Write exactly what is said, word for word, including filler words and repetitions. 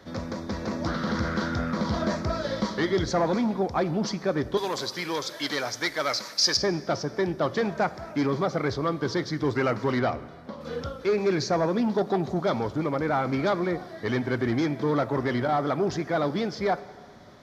En el Sábado-Domingo hay música de todos los estilos y de las décadas sesenta, setenta, ochenta y los más resonantes éxitos de la actualidad. En el Sábado-Domingo conjugamos de una manera amigable el entretenimiento, la cordialidad, la música, la audiencia